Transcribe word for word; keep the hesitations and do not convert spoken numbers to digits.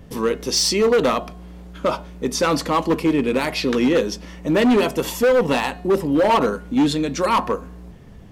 over it to seal it up. It sounds complicated, it actually is. And then you have to fill that with water using a dropper.